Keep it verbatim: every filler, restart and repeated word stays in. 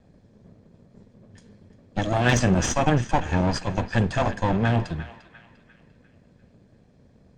It lies in the southern foothills of the Penteliko Mountain.